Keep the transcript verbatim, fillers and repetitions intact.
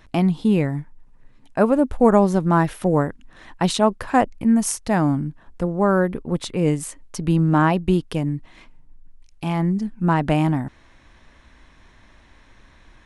And here, over the portals of my fort, I shall cut in the stone the word which is to be my beacon and my banner.